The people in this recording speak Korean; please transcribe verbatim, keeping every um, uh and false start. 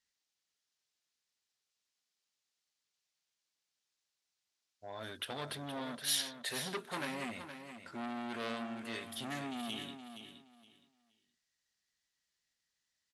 아, 저 같은 경우는 제 핸드폰에 그런 게 기능이